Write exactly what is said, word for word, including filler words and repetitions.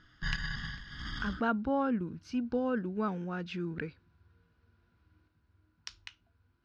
Agbábọ́ọ̀lù tí bọ́ọ̀lù wà níwájú rẹ̀.